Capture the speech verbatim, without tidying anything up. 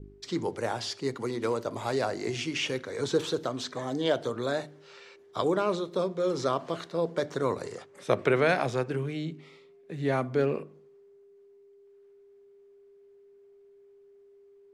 obrázky, jak oni jdou a tam hajá Ježíšek a Josef se tam sklání a tohle. A u nás do toho byl zápach toho petroleje. Za prvé a za druhý já byl